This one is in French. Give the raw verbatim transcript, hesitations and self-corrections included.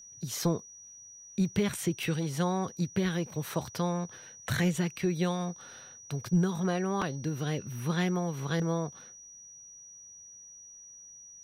ils sont hyper sécurisants, hyper réconfortants, très accueillants. Donc normalement, elle devrait vraiment, vraiment